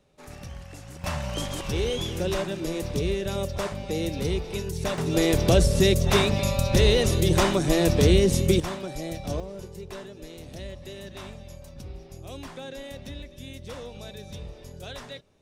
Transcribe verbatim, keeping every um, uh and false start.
एक कलर में तेरह पत्ते लेकिन सब में बस एक किंग। बेस भी हम हैं, बेस भी हम हैं और जिगर में है डेयरिंग। हम करें दिल की जो मर्जी कर दे।